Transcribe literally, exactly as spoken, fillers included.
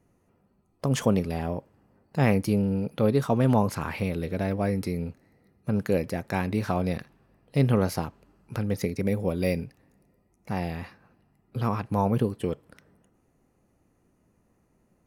ต้องชนอีกแล้วแต่จริงๆโดยที่เขาไม่มองสาเหตุเลยก็ได้ว่าจริงๆมันเกิดจากการที่เขาเนี่ยเล่นโทรศัพท์มันเป็นสิ่งที่ไม่ควรเล่นแต่เราอาจมองไม่ถูกจุด